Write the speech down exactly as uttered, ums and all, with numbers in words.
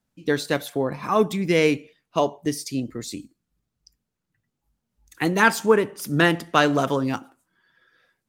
their steps forward? How do they help this team proceed? And that's what it's meant by leveling up.